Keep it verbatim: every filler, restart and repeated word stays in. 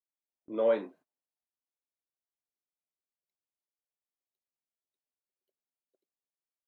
neun.